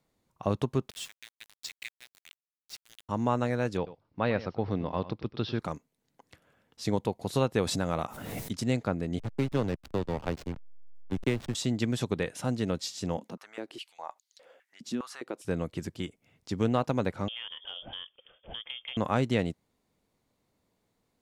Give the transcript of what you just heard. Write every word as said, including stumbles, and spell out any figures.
アウトプットハンマー投げラジオ、毎朝ごふんのアウトプット週間。仕事子育てをしながらいちねんかんでにひゃく以上のエピソードを配信。理系出身事務職でさんじの父の立見明彦が日常生活での気づき、自分の頭で考えのアイディアに